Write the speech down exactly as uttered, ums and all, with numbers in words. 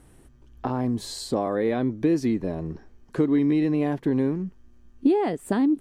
I'm sorry, I'm busy then. Could we meet in the afternoon? Yes, I'm